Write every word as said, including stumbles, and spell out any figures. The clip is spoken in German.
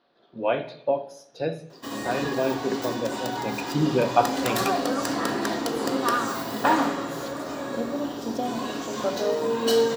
White-Box-Test teilweise von der Perspektive abhängt.